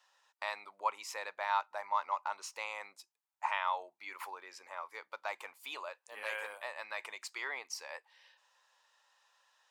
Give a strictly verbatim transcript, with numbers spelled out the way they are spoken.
and what he said about they might not understand how beautiful it is and how, but they can feel it and yeah. they can and they can experience it.